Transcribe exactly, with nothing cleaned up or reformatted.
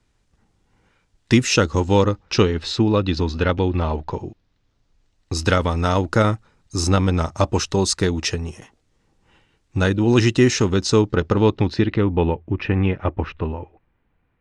Ty však hovor, čo je v súlade so zdravou náukou. Zdravá náuka znamená apoštolské učenie. Najdôležitejšou vecou pre prvotnú cirkev bolo učenie apoštolov.